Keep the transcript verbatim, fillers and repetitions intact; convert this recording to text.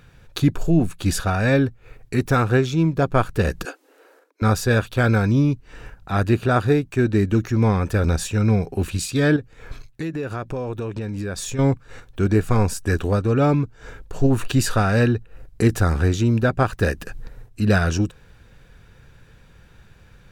qui prouve qu'Israël est un régime d'apartheid. Nasser Kanani a déclaré que des documents internationaux officiels et des rapports d'organisations de défense des droits de l'homme prouvent qu'Israël est un régime d'apartheid. Il a ajouté